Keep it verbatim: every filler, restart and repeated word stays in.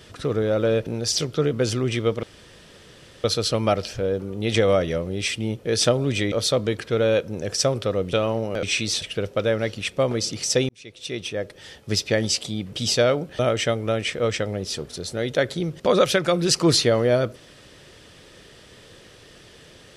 Struktury, ale struktury bez ludzi po prostu są martwe, nie działają. Jeśli są ludzie, osoby, które chcą to robić, są ci, które wpadają na jakiś pomysł i chce im się chcieć, jak Wyspiański pisał, osiągnąć, osiągnąć sukces. No i takim, poza wszelką dyskusją, ja